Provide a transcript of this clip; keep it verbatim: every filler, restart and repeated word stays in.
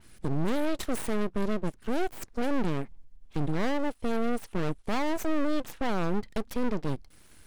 The marriage was celebrated with great splendor, and all the fairies for a thousand leagues round attended it.